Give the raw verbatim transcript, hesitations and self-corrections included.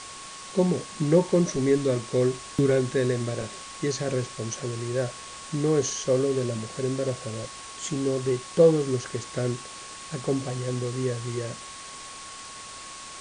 ¿Cómo? No consumiendo alcohol durante el embarazo. Y esa responsabilidad no es solo de la mujer embarazada, sino de todos los que están acompañando día a día